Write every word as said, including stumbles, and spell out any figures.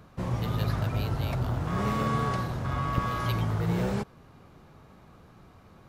It's just amazing, um, amazing in the video.